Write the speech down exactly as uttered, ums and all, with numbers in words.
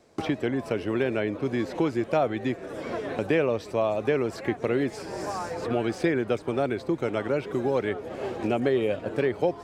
Učiteljica življenja in tudi skozi ta vidik delavstva, delavskih pravic smo veseli, da smo danes tukaj na Graški gori na meji treh občin.